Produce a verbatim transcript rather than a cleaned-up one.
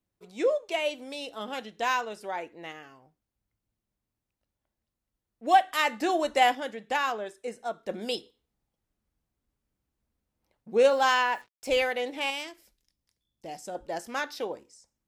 If you gave me a hundred dollars right now, what I do with that hundred dollars is up to me. Will I tear it in half? That's up. That's my choice.